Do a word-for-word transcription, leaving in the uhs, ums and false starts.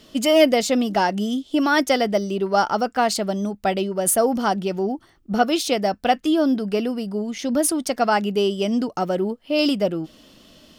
ವಿಜಯದಶಮಿಗಾಗಿ ಹಿಮಾಚಲದಲ್ಲಿರುವ ಅವಕಾಶವನ್ನು ಪಡೆಯುವ ಸೌಭಾಗ್ಯವು ಭವಿಷ್ಯದ ಪ್ರತಿಯೊಂದು ಗೆಲುವಿಗೂ ಶುಭಸೂಚಕವಾಗಿದೆ ಎಂದು ಅವರು ಹೇಳಿದರು.